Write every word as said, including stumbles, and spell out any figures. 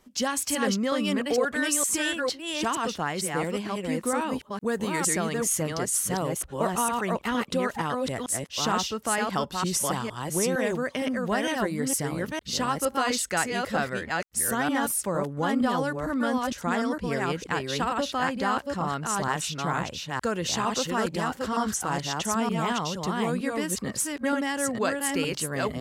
Just hit a million orders stage. Shopify's there to help you grow. Whether you're selling scented soap or offering outdoor outfits, Shopify helps you sell wherever and whatever you're selling. Shopify's got you covered. Sign up for a one dollar per month trial period at shopify.com slash try. Go to shopify.com slash try now to grow your business, no matter what stage you're in.